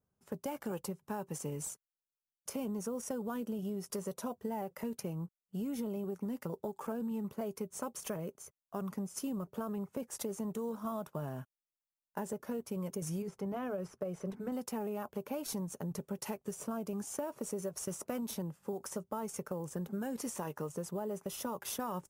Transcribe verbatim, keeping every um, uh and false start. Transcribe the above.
For decorative purposes. Tin is also widely used as a top-layer coating, usually with nickel or chromium-plated substrates, on consumer plumbing fixtures and door hardware. As a coating it is used in aerospace and military applications and to protect the sliding surfaces of suspension forks of bicycles and motorcycles as well as the shock shafts